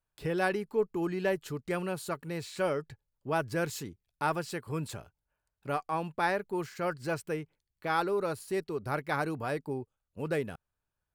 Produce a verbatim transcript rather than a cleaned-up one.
खेलाडीको टोलीलाई छुट्याउन सक्ने सर्ट वा जर्सी आवश्यक हुन्छ र अम्पायरको सर्टजस्तै कालो र सेतो धर्काहरू भएको हुँदैन।